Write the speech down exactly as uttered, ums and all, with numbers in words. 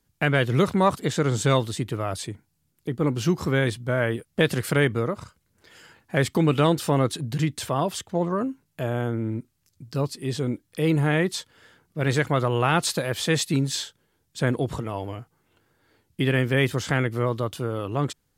En bij de luchtmacht is er eenzelfde situatie. Ik ben op bezoek geweest bij Patrick Vreeburg. Hij is commandant van het drie twaalf Squadron. En dat is een eenheid waarin zeg maar de laatste F zestien's zijn opgenomen. Iedereen weet waarschijnlijk wel dat we langs